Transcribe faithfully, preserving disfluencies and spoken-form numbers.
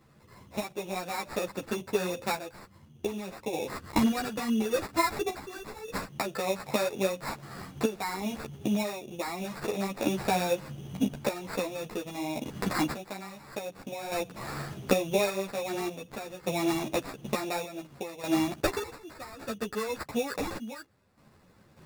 have to have access to free period products in their schools. And one of their newest possible solutions, a girls' court which designs more wellness instead of going straight to juvenile detention centers. So it's more like the lawyers are women, the judges are women, it's run by women for women. It's an interesting size that the girls' court is working